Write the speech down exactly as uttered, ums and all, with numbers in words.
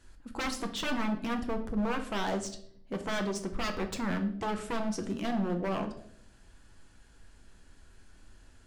Of course, the children anthropomorphized, if that is the proper term, their friends of the animal world.